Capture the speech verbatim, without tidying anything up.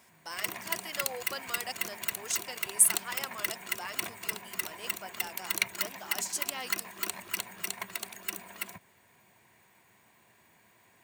Bank ಖಾತೆನ open ಮಾಡಕ್ ನನ್ ಪೋಷಕರ್ಗೆ ಸಹಾಯ ಮಾಡಕ್ ಬ್ಯಾಂಕ್ ಉದ್ಯೋಗಿ ಮನೆಗ್ ಬಂದಾಗ ನಂಗ್ ಆಶ್ಚರ್ಯ ಆಯ್ತು.